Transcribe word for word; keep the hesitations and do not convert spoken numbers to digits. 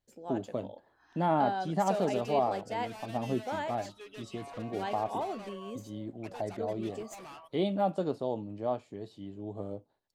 部分。那吉他社的话，我们常常会举办一些成果发表以及舞台表演。诶，那这个时候我们就要学习如何